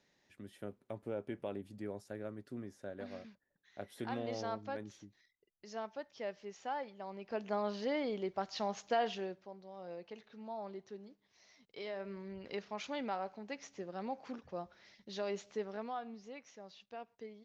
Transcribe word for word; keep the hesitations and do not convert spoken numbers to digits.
Je me suis un, un peu happé par les vidéos Instagram et tout, mais ça a l'air euh, Ah, mais j'ai un absolument pote, magnifique. j'ai un pote qui a fait ça. Il est en école d'ingé et il est parti en stage euh, pendant euh, quelques mois en Lettonie. Et, euh, et franchement, il m'a raconté que c'était vraiment cool, quoi. Genre, il s'était vraiment amusé, que c'est un super pays.